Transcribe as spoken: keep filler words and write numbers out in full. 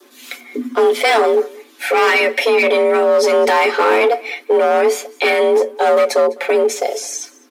On film, Fry appeared in roles in Die Hard, North, and A Little Princess.